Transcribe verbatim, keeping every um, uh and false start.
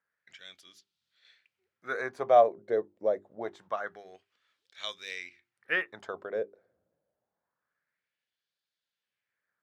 Chances. It's about the, like which Bible, how they it, interpret it.